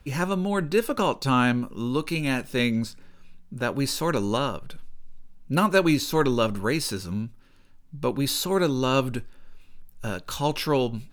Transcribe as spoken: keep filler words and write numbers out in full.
we have a more difficult time looking at things that we sort of loved. Not that we sort of loved racism, but we sort of loved uh, cultural